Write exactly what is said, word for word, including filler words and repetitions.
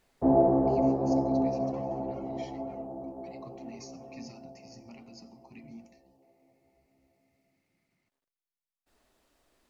ndifuza ko twese twahurira mu ishimwe ariko tunayisaba ko izadutiza imbaraga zo gukora ibindi.